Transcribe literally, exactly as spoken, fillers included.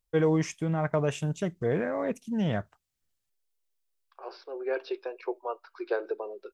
böyle uyuştuğun arkadaşını çek böyle o etkinliği yap. Aslında bu gerçekten çok mantıklı geldi bana da.